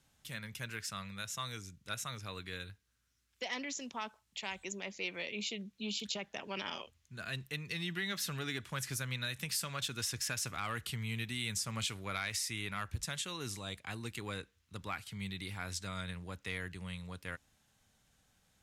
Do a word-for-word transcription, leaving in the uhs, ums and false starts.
Ken and Kendrick song. That song is that song is hella good. The Anderson .Paak track is my favorite. You should you should check that one out. No, and, and and you bring up some really good points because I mean I think so much of the success of our community and so much of what I see in our potential is like I look at what the Black community has done and what they are doing, what they're